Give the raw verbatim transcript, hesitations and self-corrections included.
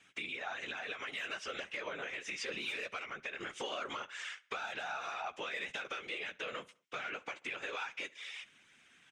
actividades. Las de la mañana son las que, bueno, ejercicio libre para mantenerme en forma, para poder estar también a tono para los partidos de básquet.